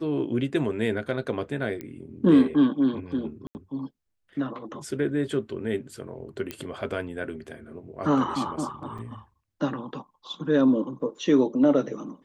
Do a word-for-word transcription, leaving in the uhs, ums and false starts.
と売り手もね、なかなか待てないんで、なるほど。それでちょっとね、その取引も破談になるみたいなのもあったりしますよね。なるほど。それはもう中国ならではの